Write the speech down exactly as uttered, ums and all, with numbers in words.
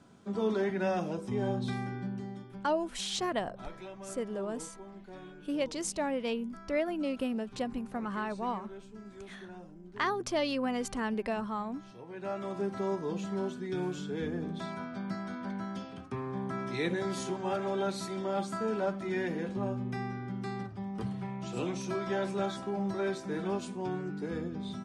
Oh, shut up, said Louis. He had just started a thrilling new game of jumping from a high wall. I'll tell you when it's time to go home. Son suyas las cumbres de los montes.